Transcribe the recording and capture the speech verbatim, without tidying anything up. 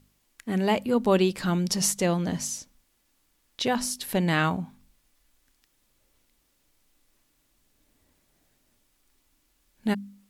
and let your body come to stillness, just for now. Now